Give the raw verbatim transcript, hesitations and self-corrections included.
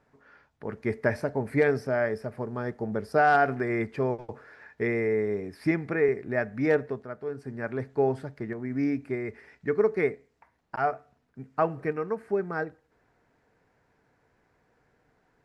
porque está esa confianza, esa forma de conversar. De hecho, eh, siempre le advierto, trato de enseñarles cosas que yo viví, que yo creo que, a- aunque no nos fue mal,